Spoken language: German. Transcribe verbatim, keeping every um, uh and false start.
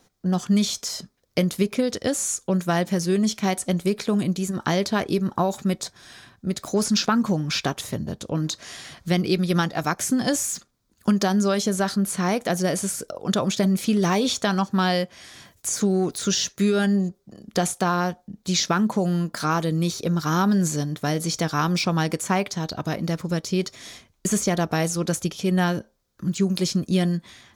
noch nicht entwickelt ist und weil Persönlichkeitsentwicklung in diesem Alter eben auch mit, mit großen Schwankungen stattfindet. Und wenn eben jemand erwachsen ist und dann solche Sachen zeigt, also da ist es unter Umständen viel leichter nochmal zu, zu spüren, dass da die Schwankungen gerade nicht im Rahmen sind, weil sich der Rahmen schon mal gezeigt hat. Aber in der Pubertät ist es ja dabei so, dass die Kinder und Jugendlichen ihren